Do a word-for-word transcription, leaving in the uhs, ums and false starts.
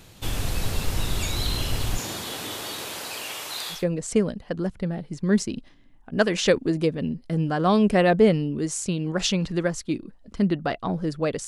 His young assailant had left him at his mercy. Another shout was given, and La Longue Carabine was seen rushing to the rescue, attended by all his white